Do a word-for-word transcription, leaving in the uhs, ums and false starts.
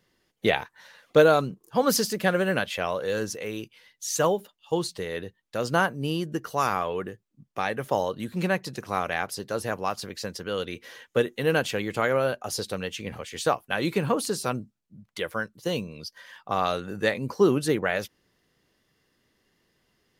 Yeah. But um, Home Assistant, kind of in a nutshell, is a self-hosted, does not need the cloud by default. You can connect it to cloud apps. It does have lots of extensibility. But in a nutshell, you're talking about a system that you can host yourself. Now, you can host this on different things. Uh, that includes a Raspberry